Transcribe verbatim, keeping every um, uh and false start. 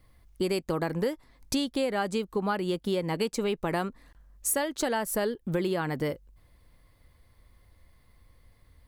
இதைத் தொடர்ந்து D. K. Rajiv Kumar இயக்கிய நகைச்சுவைப் படம் சல் சலா சல் வெளியானது.